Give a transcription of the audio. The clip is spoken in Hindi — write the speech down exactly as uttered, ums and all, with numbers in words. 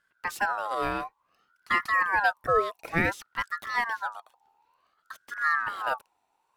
पसंद नहीं आया क्योंकि उन्होंने कोई खास प्रतिक्रिया नहीं दी। इतनी मेहनत